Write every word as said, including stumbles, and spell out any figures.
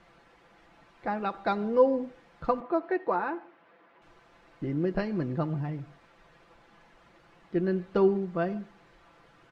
Càng đọc càng ngu, không có kết quả. Chị mới thấy mình không hay. Cho nên tu phải